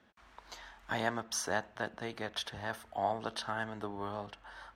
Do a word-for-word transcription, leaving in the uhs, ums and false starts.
I am upset that they get to have all the time in the world,